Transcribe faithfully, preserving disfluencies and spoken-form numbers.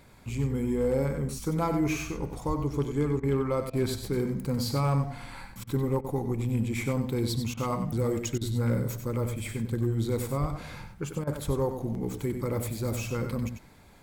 Widzimy je. Scenariusz obchodów od wielu, wielu lat jest ten sam. W tym roku o godzinie dziesiątej jest msza za ojczyznę w parafii świętego Józefa. Zresztą jak co roku, bo w tej parafii zawsze tam